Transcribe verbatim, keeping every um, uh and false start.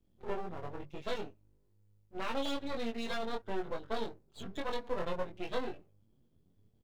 ஒரு நடவடிக்கைகள், நாடளாவிய ரீதியிலான தேர்தல்கள், சுற்றிவளைப்பு நடவடிக்கைகள்,